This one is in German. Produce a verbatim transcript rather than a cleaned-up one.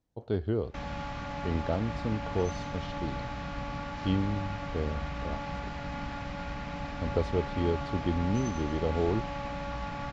Worte hört, den ganzen Kurs verstehen, in der Praxis. Und das wird hier zu Genüge wiederholt.